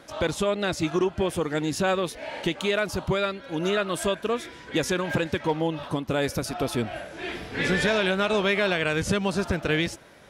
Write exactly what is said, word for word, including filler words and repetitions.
personas y grupos organizados que quieran se puedan unir a nosotros y hacer un frente común contra esta situación. Licenciado Leonardo Vega, le agradecemos esta entrevista.